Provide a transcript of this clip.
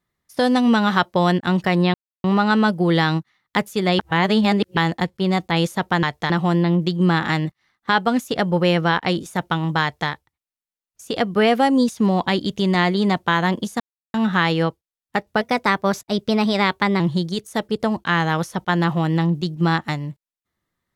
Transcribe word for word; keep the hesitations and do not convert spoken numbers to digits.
So ng mga Hapon ang kanyang mga magulang at sila'y parihan at pinatay sa panahon ng digmaan habang si Abueva ay isa pang bata. Si Abueva mismo ay itinali na parang isang hayop at pagkatapos ay pinahirapan ng higit sa pitong araw sa panahon ng digmaan.